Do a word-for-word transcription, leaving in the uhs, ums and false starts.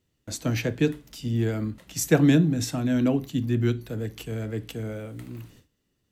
C'est un chapitre qui, euh, qui se termine, mais c'en est un autre qui débute avec, euh, avec euh,